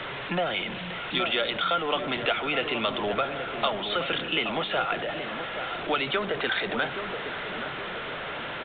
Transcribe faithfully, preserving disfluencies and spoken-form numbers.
ناين. يرجى إدخال رقم التحويلة المطلوبة أو صفر للمساعدة. ولجودة الخدمة